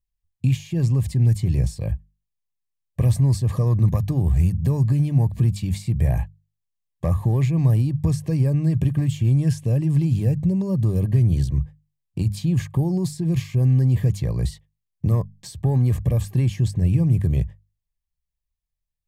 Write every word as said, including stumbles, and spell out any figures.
исчезла в темноте леса. Проснулся в холодном поту и долго не мог прийти в себя. Похоже, мои постоянные приключения стали влиять на молодой организм. Идти в школу совершенно не хотелось. Но, вспомнив про встречу с наемниками,